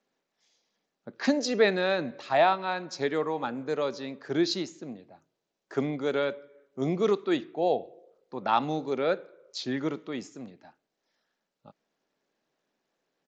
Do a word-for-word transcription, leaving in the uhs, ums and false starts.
큰 집에는 다양한 재료로 만들어진 그릇이 있습니다. 금그릇, 은그릇도 있고 또 나무그릇, 질그릇도 있습니다.